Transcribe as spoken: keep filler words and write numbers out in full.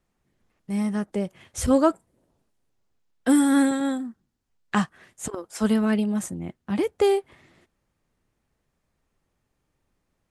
ねえ、だって、小学、うーん。あ、そう、それはありますね。あれって、